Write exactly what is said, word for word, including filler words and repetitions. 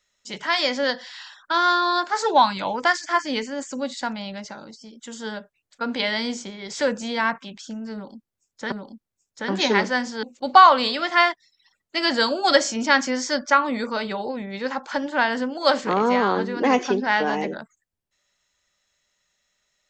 戏，它也是，啊、它是网游，但是它是也是 Switch 上面一个小游戏，就是跟别人一起射击啊、比拼这种，这种整啊，体是吗？还算是不暴力，因为它那个人物的形象其实是章鱼和鱿鱼，就它喷出来的是墨水这样，然啊，后就那还挺那个喷出来可爱的。的那个